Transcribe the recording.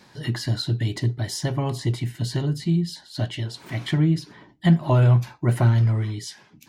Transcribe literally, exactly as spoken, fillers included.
exacerbated by several city facilities such as factories and oil refineries.